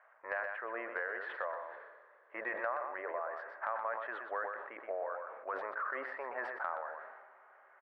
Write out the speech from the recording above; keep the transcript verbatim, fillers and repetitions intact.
Naturally very strong, he did not realize how much his work at the oar was increasing his power.